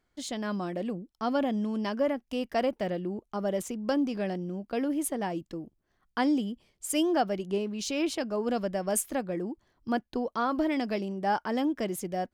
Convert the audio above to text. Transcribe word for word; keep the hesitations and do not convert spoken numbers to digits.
ದರ್ಶನ ಮಾಡಲು ಅವರನ್ನು ನಗರಕ್ಕೆ ಕರೆತರಲು ಅವರ ಸಿಬ್ಬಂದಿಗಳನ್ನು ಕಳುಹಿಸಲಾಯಿತು, ಅಲ್ಲಿ ಸಿಂಗ್ ಅವರಿಗೆ ವಿಶೇಷ ಗೌರವದ ವಸ್ತ್ರಗಳು ಮತ್ತು ಆಭರಣಗಳಿಂದ ಅಲಂಕರಿಸಿದ